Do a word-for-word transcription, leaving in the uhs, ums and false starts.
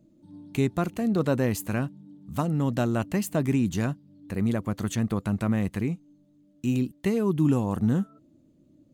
che partendo da destra vanno dalla Testa Grigia, tremilaquattrocentottanta metri, il Théo du Lorne,